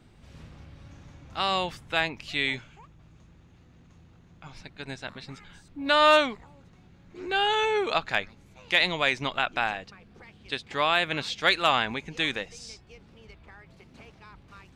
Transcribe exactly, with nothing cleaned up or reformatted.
Oh, thank you. Oh, thank goodness that mission's... No! No! Okay, getting away is not that bad. Just drive in a straight line. We can do this.